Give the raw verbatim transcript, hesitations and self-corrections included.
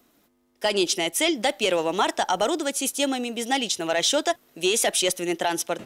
Конечная цель – до первого марта оборудовать системами безналичного расчета весь общественный транспорт.